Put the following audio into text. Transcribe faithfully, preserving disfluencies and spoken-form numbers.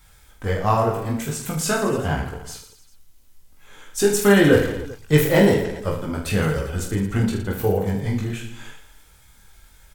They are of interest from several angles. Since very little, if any, of the material has been printed before in English,